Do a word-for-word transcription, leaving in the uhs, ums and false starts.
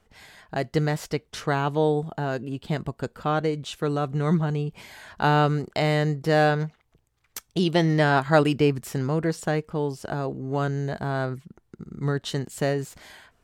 Uh, domestic travel, uh, you can't book a cottage for love nor money. Um, and um, even uh, Harley-Davidson motorcycles, uh, one uh, merchant says,